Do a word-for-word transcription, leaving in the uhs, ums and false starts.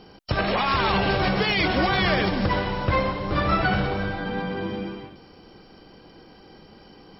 Wow, big win!